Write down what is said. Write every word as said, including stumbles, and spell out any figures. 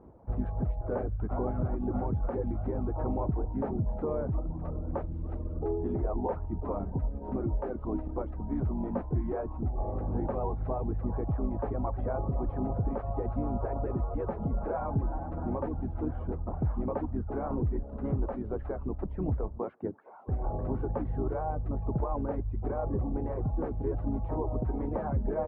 что читает прикольно, или может я легенда, кому аплодируют стоя? Или я лох ебаный? Смотрю в зеркало, типа что вижу, мне неприятен. Заебала слабость, не хочу ни с кем общаться. Почему в тридцать один так давит детские травмы? Не могу без пыши, не могу без драмы. двести дней на призрачках, но почему-то в башке. Уже тысячу раз наступал на эти грабли. У меня и все, и при этом ничего, будто меня ограбили.